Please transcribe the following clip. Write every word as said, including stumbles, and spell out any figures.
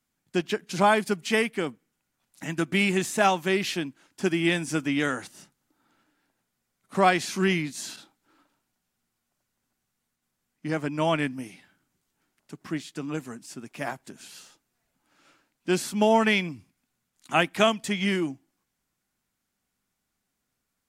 the J- tribes of Jacob and to be his salvation to the ends of the earth. Christ reads, you have anointed me to preach deliverance to the captives. This morning, I come to you